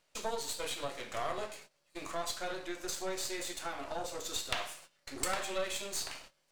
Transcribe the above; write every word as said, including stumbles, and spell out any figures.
vegetables, especially like a garlic, you can cross-cut it, do it this way, saves you time on all sorts of stuff. Congratulations.